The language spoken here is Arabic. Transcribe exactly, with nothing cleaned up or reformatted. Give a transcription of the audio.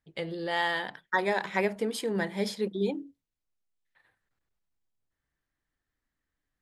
ال- حاجة حاجة بتمشي وملهاش رجلين.